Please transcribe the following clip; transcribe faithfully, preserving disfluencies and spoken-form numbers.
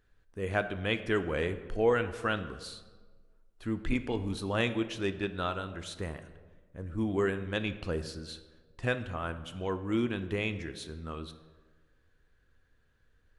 They had to make their way, poor and friendless, through people whose language they did not understand, and who were in many places ten times more rude and dangerous in those